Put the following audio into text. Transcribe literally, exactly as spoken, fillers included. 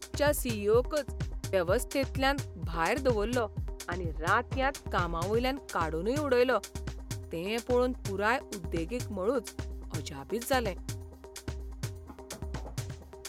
च्या सी ई ओ कच वेवस्थेंतल्यान भायर दवरलो आनी रातयांत कामावयल्यान काडूनय उडयलो तें पळोवन पुराय उद्देगीक मळूच अजापीत जालें.